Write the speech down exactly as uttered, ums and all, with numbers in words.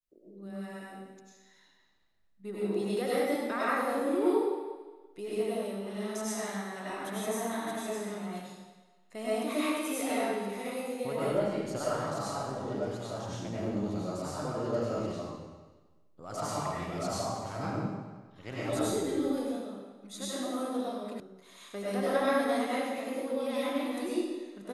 وبيجدد بعد ده كله، بيرجع يقول لها مثلا لا مش عايزه اسمع، انا مش عايزه اسمع معاكي. فاهم؟ في حاجات كتير قوي، في حاجات هو كتير قوي. دلوقتي بصراحة أصعب، دلوقتي بصراحة عشان أنا من وجهة نظري أصعب دلوقتي الأطفال، بقى أصعب يعني بقى أصعب تفهمه غير مش الأول. شرط ان هو يغلط، مش شرط ان هو يغلط، ممكن. فده بقى معنى ان انا عارف الحاجات اللي هو بيعملها دي